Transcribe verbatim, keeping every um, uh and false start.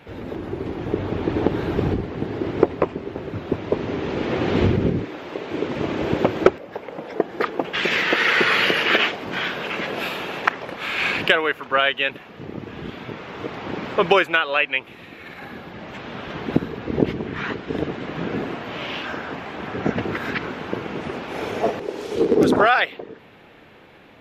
Gotta wait for Bry again. My boy's not lightning. Where's Bry?